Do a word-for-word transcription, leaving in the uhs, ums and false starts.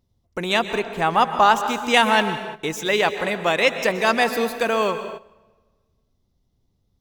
ਆਪਣੀਆਂ ਪ੍ਰੀਖਿਆਵਾਂ ਪਾਸ ਕੀਤੀਆਂ ਹਨ, ਇਸ ਲਈ ਆਪਣੇ ਬਾਰੇ ਚੰਗਾ ਮਹਿਸੂਸ ਕਰੋ।